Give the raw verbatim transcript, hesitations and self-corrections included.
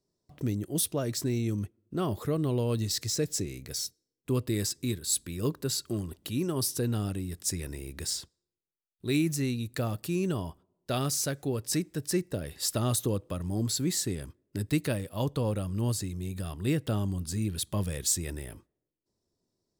Atmiņu uzplaiksnījumi nav chronoloģiski secīgas, toties ir spilgtas un kinoscenārija cienīgas. Līdzīgi kā kino, tās seko cita citai, stāstot par mums visiem, ne tikai autoram nozīmīgām lietām un dzīves pavērsieniem.